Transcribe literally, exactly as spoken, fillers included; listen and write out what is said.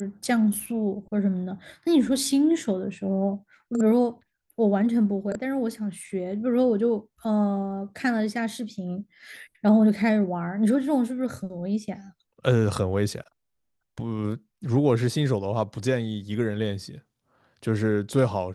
降速或者什么的。那你说新手的时候，比如说我完全不会，但是我想学，比如说我就呃看了一下视频，然后我就开始玩儿。你说这种是不是很危险啊？呃，很危险。不，如果是新手的话，不建议一个人练习，就是最好